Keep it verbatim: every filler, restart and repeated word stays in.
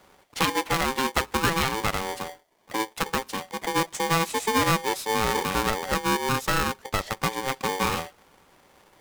삶의 변화도 있다고만 하는 거라고. 첫 번째, 루틴과 스스로를 열심히 하는 변화를 하기 위해서 다섯 가지가 된다.